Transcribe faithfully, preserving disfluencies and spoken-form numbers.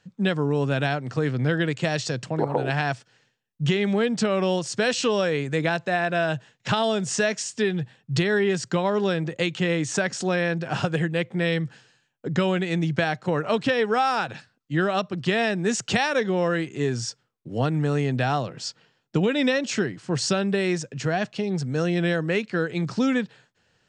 never rule that out in Cleveland. They're going to catch that twenty-one and a half game win total, especially they got that uh, Colin Sexton, Darius Garland, A K A Sexland, uh, their nickname, going in the backcourt. Okay, Rod, you're up again. This category is one million dollars. The winning entry for Sunday's DraftKings Millionaire Maker included